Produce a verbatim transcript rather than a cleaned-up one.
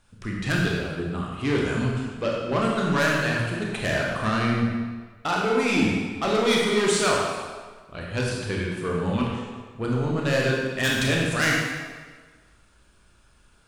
pretended I did not hear them, but one of them ran after the cab, crying, "A louis! A louis for yourself!" I hesitated for a moment, when the woman added, "And ten francs."